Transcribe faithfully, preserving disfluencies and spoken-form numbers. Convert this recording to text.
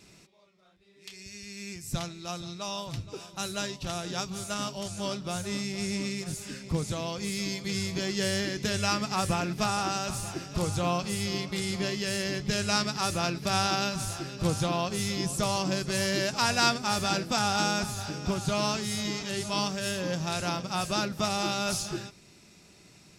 صلی الله علیک یا ابن ام البنین. کجایی میوه دلم ابوالفضل، کجایی میوه دلم ابوالفضل، کجایی صاحب علم ابوالفضل، کجایی ای ماه حرم ابوالفضل.